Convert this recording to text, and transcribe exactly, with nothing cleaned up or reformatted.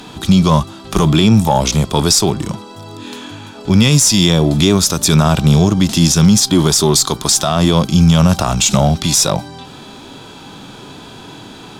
knjigo Problem vožnje po vesolju. V njej si je v geostacionarni orbiti zamislil vesoljsko postajo in jo natančno opisal.